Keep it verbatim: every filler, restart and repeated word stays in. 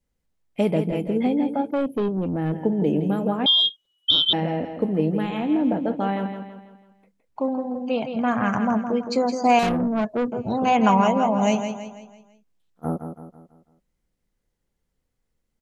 Ê, đợt này tôi thấy nó có cái phim gì mà cung điện ma quái, à, cung điện ma ám á, bà có coi không? Cung điện mà ám mà tôi chưa xem nhưng mà tôi cũng nghe nói rồi. Ờ,